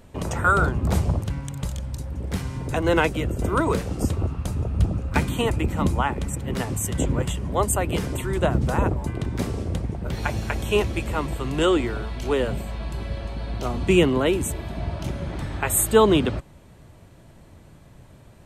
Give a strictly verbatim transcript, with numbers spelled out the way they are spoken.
turn and then I get through it, I can't become lax in that situation. Once I get through that battle, I, I can't become familiar with uh, being lazy. I still need to